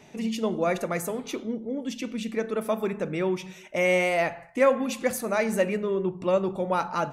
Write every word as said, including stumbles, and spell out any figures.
muita gente não gosta, mas são um, um dos tipos de criatura favorita meus. É, tem alguns personagens ali no, no plano, como a, a